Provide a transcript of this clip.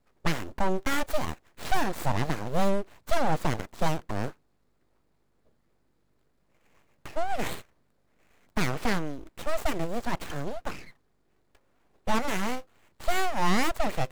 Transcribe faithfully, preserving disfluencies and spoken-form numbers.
摆动搭架，射死了老鹰，救下了天鹅。突然，岛上出现了一座城堡。原来天鹅就是